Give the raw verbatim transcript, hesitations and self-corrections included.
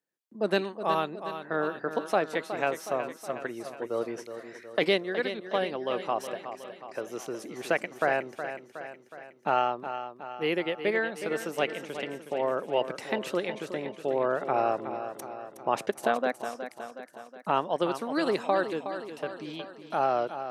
But then on, on her, her flip side, she actually has some, some pretty useful abilities. Again, you're going to be playing a low-cost deck, because this is your second friend. Um, they either get bigger, so this is like interesting for, well, potentially interesting for um, mosh pit style decks. Um, although it's really hard to, to beat uh,